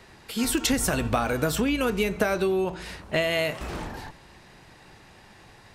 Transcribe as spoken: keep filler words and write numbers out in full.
Che gli è successo alle barre? Da suino è diventato... Eh...